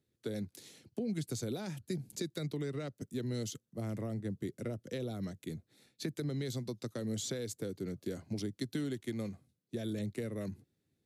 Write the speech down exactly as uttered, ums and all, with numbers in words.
Punkista se lähti, sitten tuli rap ja myös vähän rankempi rap-elämäkin. Sitten me mies on totta kai myös seesteytynyt ja musiikkityylikin on jälleen kerran